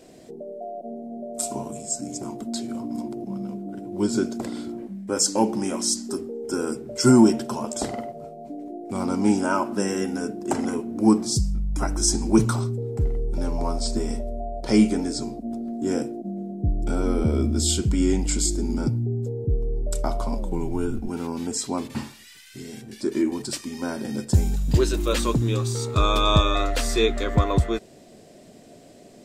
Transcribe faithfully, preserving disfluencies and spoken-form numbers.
Well, he's, he's number two. I'm number one. Okay. Wizard. That's Ogmios, the, the druid god. You know what I mean? Out there in the in the woods practicing Wicca, and then one's there. Paganism. Yeah. Uh, this should be interesting, man. I can't call a winner on this one. Yeah, it, it will just be mad entertaining. Wizard versus Ogmios. Uh, sick. Everyone loves Wizard.